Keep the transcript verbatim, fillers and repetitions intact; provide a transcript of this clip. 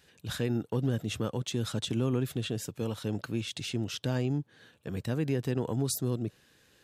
לכן עוד מעט נשמע עוד שיר אחד שלו, לא לפני שנספר לכם כביש תשעים ושתיים, למיטב ידיעתנו עמוס מאוד